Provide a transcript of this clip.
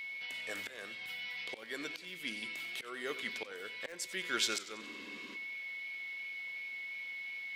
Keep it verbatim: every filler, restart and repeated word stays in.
And then, plug in the T V, karaoke player, and speaker system